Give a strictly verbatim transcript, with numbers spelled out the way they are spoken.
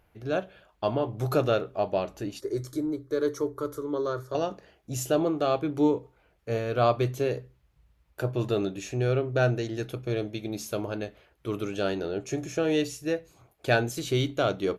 dediler. Ama bu kadar abartı işte etkinliklere çok katılmalar falan İslam'ın da abi bu e, rağbete kapıldığını düşünüyorum. Ben de İlle Topal'in bir gün İslam'ı hani durduracağına inanıyorum. Çünkü şu an U F C'de kendisi şey iddia ediyor.